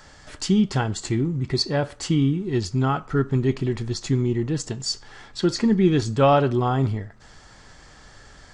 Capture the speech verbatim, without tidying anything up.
T times two, because F T is not perpendicular to this two meter distance. So it's going to be this dotted line here.